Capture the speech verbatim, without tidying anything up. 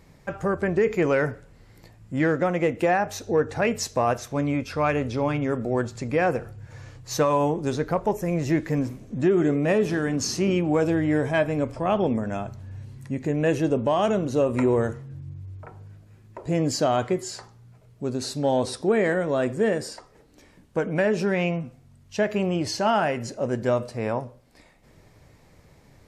Perpendicular, you're going to get gaps or tight spots when you try to join your boards together. So there's a couple things you can do to measure and see whether you're having a problem or not. You can measure the bottoms of your pin sockets with a small square like this, but measuring, checking these sides of the dovetail,